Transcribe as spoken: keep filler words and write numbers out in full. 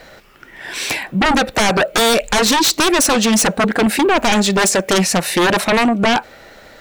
Bom, deputado, é, a gente teve essa audiência pública no fim da tarde dessa terça-feira, falando da